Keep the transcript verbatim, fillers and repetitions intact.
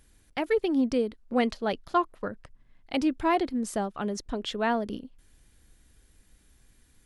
Everything he did went like clockwork, and he prided himself on his punctuality.